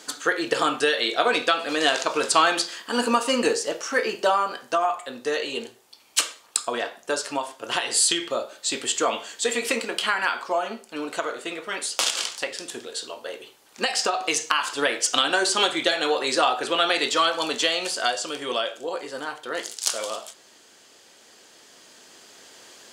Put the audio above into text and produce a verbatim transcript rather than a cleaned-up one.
It's pretty darn dirty. I've only dunked them in there a couple of times, and look at my fingers. They're pretty darn dark and dirty, and oh yeah, it does come off, but that is super, super strong. So if you're thinking of carrying out a crime and you want to cover up your fingerprints, take some Twiglets along, baby. Next up is After Eights, and I know some of you don't know what these are, because when I made a giant one with James, uh, some of you were like, what is an After Eight? So, uh,